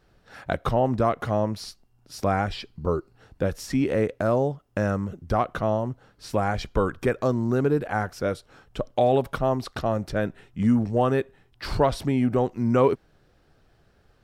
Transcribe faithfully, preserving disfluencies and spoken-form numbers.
at calm dot com slash Bert. That's C A L M dot com slash Bert. Get unlimited access to all of Calm's content. You want it. Trust me, you don't know.